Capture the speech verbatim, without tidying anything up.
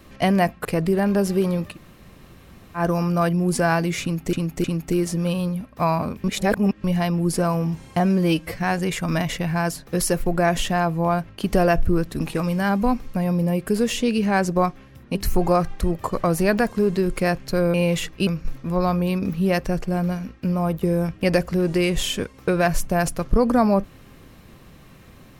Ennek keddi rendezvényünk három nagy múzeális intézmény, a Mihály Múzeum, Emlékház és a Meseház összefogásával kitelepültünk Jaminába, a jaminai közösségi házba. Itt fogadtuk az érdeklődőket, és így valami hihetetlen nagy érdeklődés övezte ezt a programot.